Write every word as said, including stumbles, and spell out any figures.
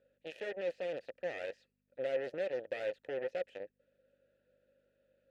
He showed no sign of surprise, and I was nettled by his cool reception.